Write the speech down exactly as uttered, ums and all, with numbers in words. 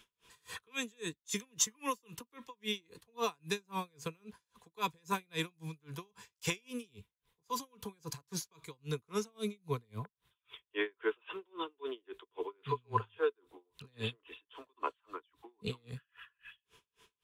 그러면 이제 지금 지금으로서는 특별법이 통과가 안 된 상황에서는 국가 배상이나 이런 부분들도 개인이 소송을 통해서 다툴 수밖에 없는 그런 상황인 거네요. 예, 그래서 한 분 한 분이 이제 또 법원에 소송을 음. 하셔야 되고 네. 재심 개시 청구도 마찬가지고 예.